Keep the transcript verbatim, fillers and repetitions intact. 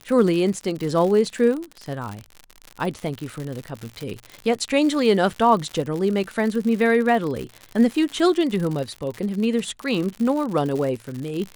"Surely instinct is always true?" said I. "I'd thank you for another cup of tea. Yet, strangely enough, dogs generally make friends with me very readily, and the few children to whom I've spoken have neither screamed nor run away from me.